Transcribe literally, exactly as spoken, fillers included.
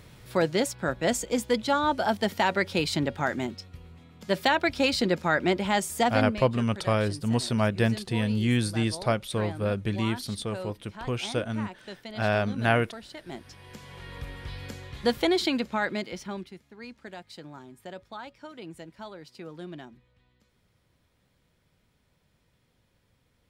for this purpose is the job of the fabrication department. The fabrication department has seven uh, problematize the Muslim identity and use these types of uh, beliefs and so forth to push certain um, narratives. The finishing department is home to three production lines that apply coatings and colors to aluminum.